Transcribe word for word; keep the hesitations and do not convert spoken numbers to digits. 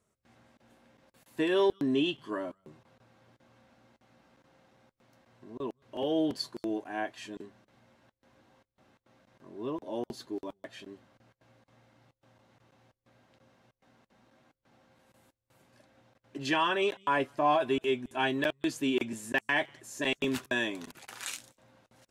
Phil Niekro. A little old school action. A little old school action. Johnny, I thought the I noticed the exact same thing.